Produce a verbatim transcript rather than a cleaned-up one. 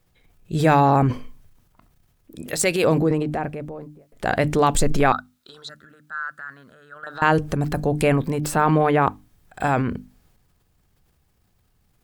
Ja sekin on kuitenkin tärkeä pointti, että, että lapset ja ihmiset ylipäätään niin ei ole välttämättä kokenut niitä samoja äm,